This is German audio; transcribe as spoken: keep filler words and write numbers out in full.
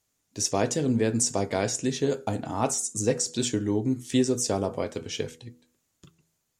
Des Weiteren werden zwei Geistliche, ein Arzt, sechs Psychologen, vier Sozialarbeiter beschäftigt.